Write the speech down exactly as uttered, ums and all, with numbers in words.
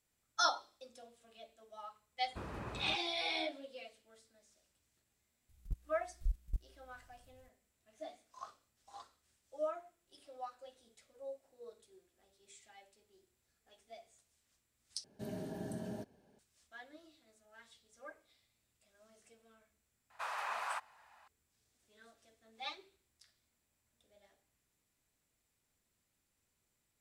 Oh, and don't forget the walk. That's every year's worst mistake. First, you can walk like a nerd, like this. Or you can walk like a total cool dude, like you strive to be, like this. Finally, as a last resort, you can always give our if you don't get them then,